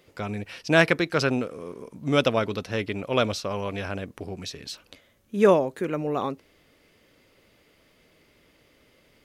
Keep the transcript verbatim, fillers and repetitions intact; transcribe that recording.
Niin sinä ehkä pikkasen myötävaikutat Heikin olemassaoloon ja hänen puhumisiinsa. Joo, kyllä mulla on